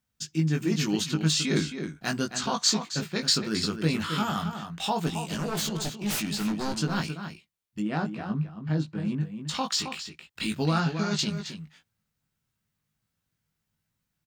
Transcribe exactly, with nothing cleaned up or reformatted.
individuals to pursue, and the toxic effects of these have been harm, poverty, and all sorts of issues in the world today. The outcome has been toxic. People are hurting.